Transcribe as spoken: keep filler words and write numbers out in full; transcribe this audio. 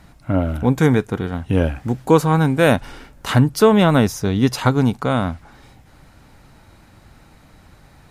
예. 원통형 배터리를 예. 묶어서 하는데 단점이 하나 있어요. 이게 작으니까